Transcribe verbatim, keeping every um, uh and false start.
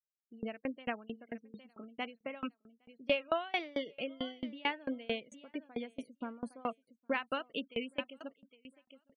y de repente era bonito recibir sus comentarios, pero llegó el, el día donde Spotify hace su famoso wrap-up y te dice qué es lo que